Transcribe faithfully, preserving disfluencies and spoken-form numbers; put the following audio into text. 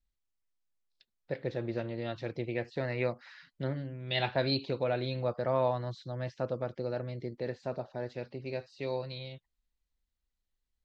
perché c'è bisogno di una certificazione. Io non me la cavicchio con la lingua, però non sono mai stato particolarmente interessato a fare certificazioni.